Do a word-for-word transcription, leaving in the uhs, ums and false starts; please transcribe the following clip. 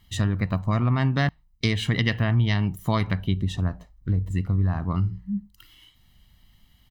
képviselőket a parlamentben, és hogy egyáltalán milyen fajta képviselet létezik a világon.